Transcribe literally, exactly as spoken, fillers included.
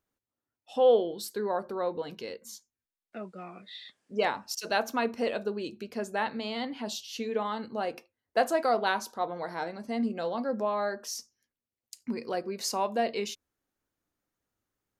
holes through our throw blankets. Oh gosh. Yeah, so that's my pit of the week, because that man has chewed on, like, that's like our last problem we're having with him. He no longer barks. We like we've solved that issue.